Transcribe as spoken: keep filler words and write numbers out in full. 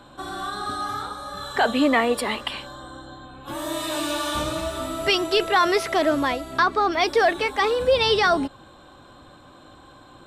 कभी ना ही जाएंगे। पिंकी प्रॉमिस करो माई, आप हमें छोड़ के कहीं भी नहीं जाओगी।